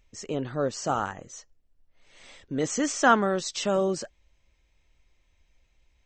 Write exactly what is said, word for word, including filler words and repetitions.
in her size. Missus Summers chose